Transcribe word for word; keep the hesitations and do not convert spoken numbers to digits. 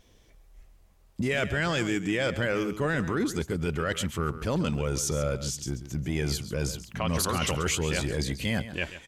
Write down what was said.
Yeah, apparently, the, the yeah, apparently, according to Bruce, the, the direction for Pillman was uh, just to, to be as as controversial most controversial as, yeah. you, as you can. Yeah.